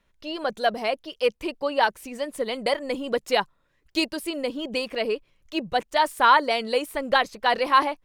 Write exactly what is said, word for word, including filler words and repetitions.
ਕੀ ਮਤਲਬ ਹੈ ਕੀ ਇੱਥੇ ਕੋਈ ਆਕਸੀਜਨ ਸਿਲੰਡਰ ਨਹੀਂ ਬਚਿਆ? ਕੀ ਤੁਸੀਂ ਨਹੀਂ ਦੇਖ ਰਹੇ ਕੀ ਬੱਚਾ ਸਾਹ ਲੈਣ ਲਈ ਸੰਘਰਸ਼ ਕਰ ਰਿਹਾ ਹੈ?